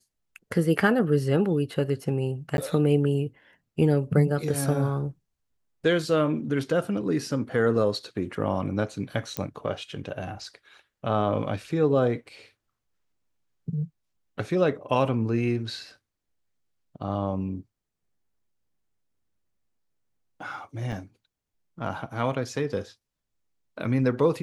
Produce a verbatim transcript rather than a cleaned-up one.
Because they kind of resemble each other to me. That's what made me, you know, bring up the Yeah. song. There's um there's definitely some parallels to be drawn, and that's an excellent question to ask. Um, I feel like I feel like Autumn Leaves, um, oh, man, uh, how would I say this? I mean, they're both